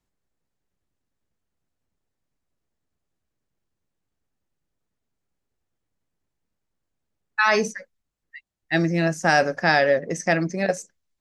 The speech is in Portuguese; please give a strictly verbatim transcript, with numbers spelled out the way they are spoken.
Ah, isso é muito engraçado, cara. Esse cara é muito engraçado.